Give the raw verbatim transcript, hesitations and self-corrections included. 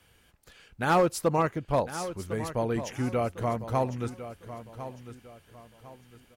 Now it's the Market Pulse with baseball H Q dot com columnist